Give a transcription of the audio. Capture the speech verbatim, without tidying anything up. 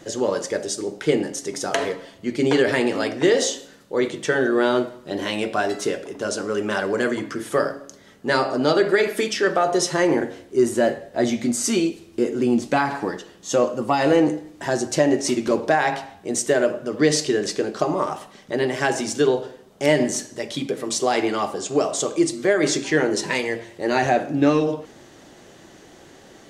as well. It's got this little pin that sticks out here. You can either hang it like this, or you can turn it around and hang it by the tip. It doesn't really matter, whatever you prefer. Now, another great feature about this hanger is that, as you can see, it leans backwards. So the violin has a tendency to go back instead of the risk that it's going to come off. And then it has these little ends that keep it from sliding off as well. So it's very secure on this hanger, and I have no